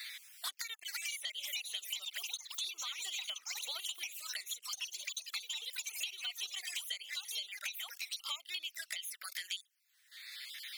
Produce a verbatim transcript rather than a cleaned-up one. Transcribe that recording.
ఉత్తర ప్రదేశ్ సరిహద్దు సమీపంలో ఈ మాండలికం భోజ్పురితో కలిసిపోతుంది. ఇది మధ్యప్రదేశ్ సరిహద్దు సమీపంలో హోగ్లీతో కలిసిపోతుంది.